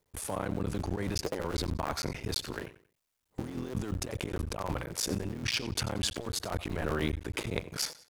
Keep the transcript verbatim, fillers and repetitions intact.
find one of the greatest eras in boxing history. Relive their decade of dominance in the new Showtime sports documentary, The Kings.